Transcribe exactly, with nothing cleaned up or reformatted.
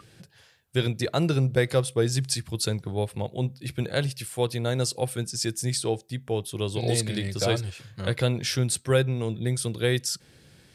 während die anderen Backups bei siebzig Prozent geworfen haben. Und ich bin ehrlich, die forty-niners Offense ist jetzt nicht so auf Deep Balls oder so nee, ausgelegt. Nee, nee, das heißt, ja. er kann schön spreaden und links und rechts